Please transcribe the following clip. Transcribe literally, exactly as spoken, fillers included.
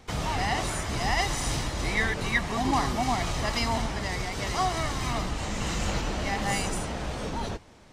Yes, yes. Do your, do your boom. One more, one more. That thing over there. Yeah, I get it. Oh, no, no, no. Yeah, nice.